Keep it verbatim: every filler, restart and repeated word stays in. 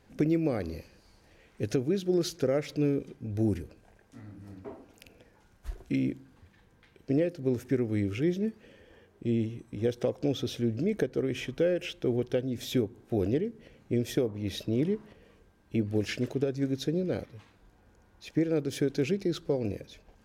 понимание. Это вызвало страшную бурю. И у меня это было впервые в жизни, и я столкнулся с людьми, которые считают, что вот они все поняли, им все объяснили, и больше никуда двигаться не надо. Теперь надо все это жить и исполнять.